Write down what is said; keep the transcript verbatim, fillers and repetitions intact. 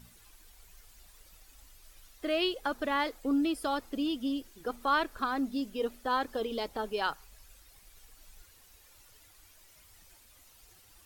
त्रेई अप्रैल उन्नी सौ त्रीह् गी गफ्फार खान गी गिरफ्तार करी लैता गेआ।